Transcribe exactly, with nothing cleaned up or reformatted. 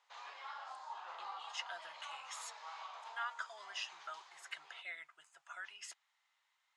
In each other case, the non-coalition vote is compared with the party's